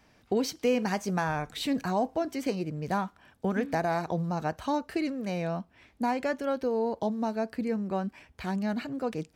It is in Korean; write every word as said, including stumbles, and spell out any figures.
오십 대의 마지막 쉰아홉 번째 생일입니다. 오늘따라 엄마가 더 그립네요. 나이가 들어도 엄마가 그리운 건 당연한 거겠죠.